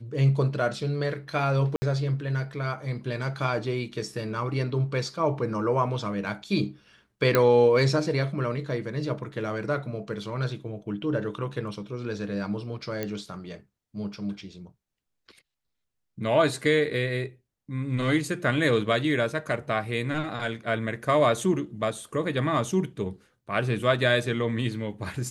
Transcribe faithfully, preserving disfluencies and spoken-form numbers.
encontrarse un mercado pues así en plena, en plena calle y que estén abriendo un pescado, pues no lo vamos a ver aquí. Pero esa sería como la única diferencia, porque la verdad, como personas y como cultura, yo creo que nosotros les heredamos mucho a ellos también, mucho, muchísimo. No, es que eh, no irse tan lejos, vaya y irás a Cartagena al, al mercado Basur, Bas, creo que se llama Basurto, parce, eso allá debe ser lo mismo, parce.